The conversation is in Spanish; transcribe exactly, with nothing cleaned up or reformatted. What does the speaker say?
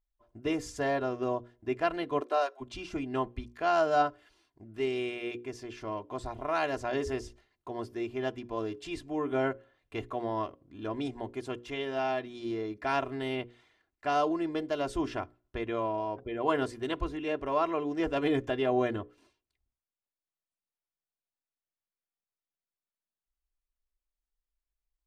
de cerdo, de carne cortada a cuchillo y no picada, de, qué sé yo, cosas raras, a veces, como si te dijera, tipo de cheeseburger, que es como lo mismo, queso cheddar y eh, carne, cada uno inventa la suya, pero, pero bueno, si tenés posibilidad de probarlo algún día también estaría bueno.